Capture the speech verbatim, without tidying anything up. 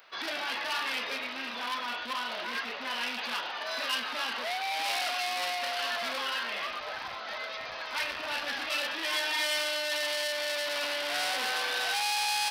Cel mai tare eveniment la ora actuală este chiar aici. Se lansează campioane. Haideți să la președinție!